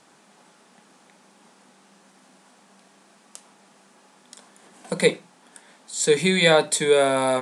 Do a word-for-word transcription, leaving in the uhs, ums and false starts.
Okay, so here we are to uh,